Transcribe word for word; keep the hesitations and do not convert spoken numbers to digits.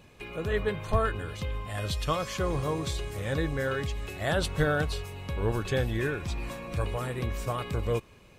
They've been partners as talk show hosts and in marriage, as parents for over ten years, providing thought-provoking